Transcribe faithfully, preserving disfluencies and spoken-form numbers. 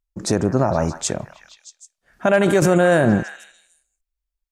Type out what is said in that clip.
육 절에도 나와 있죠. 하나님께서는